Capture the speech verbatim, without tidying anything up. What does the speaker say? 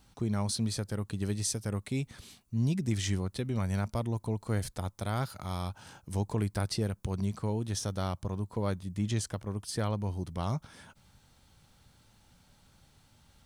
na osemdesiate roky, deväťdesiate roky. Nikdy v živote by ma nenapadlo, koľko je v Tatrách a v okolí Tatier podnikov, kde sa dá produkovať dí džejská produkcia alebo hudba.